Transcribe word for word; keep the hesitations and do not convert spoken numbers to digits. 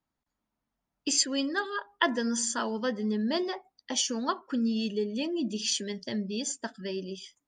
Iswi-nneɣ ad d-nessaweḍ ad d-nemmel acu akk n yilelli i d-ikecmen tamedyazt taqbaylit.